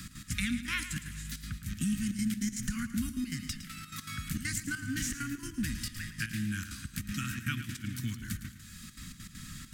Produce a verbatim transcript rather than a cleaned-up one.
ambassadors, even in this dark moment. Let's not miss our moment. And now, the Hamilton Corner.